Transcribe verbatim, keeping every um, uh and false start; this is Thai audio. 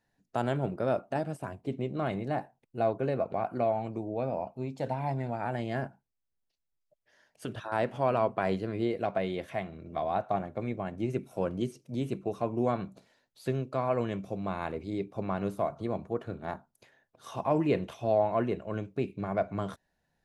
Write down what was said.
ตอนนั้นผมก็แบบได้ภาษาอังกฤษนิดหน่อยนี่แหละเราก็เลยแบบว่าลองดูว่าแบบว่าเอ้ยจะได้ไหมวะอะไรเงี้ย สุดท้ายพอเราไปใช่ไหมพี่เราไปแข่งแบบว่าตอนนั้นก็มีประมาณยี่สิบคนยี่สิบยี่สิบผู้เข้าร่วมซึ่งก็โรงเรียนพรหมาเลยพี่พรหมานุสรณ์ที่ผมพูดถึงอ่ะเขาเอาเหรียญทองเอาเหรียญโอลิมปิกมาแบบมา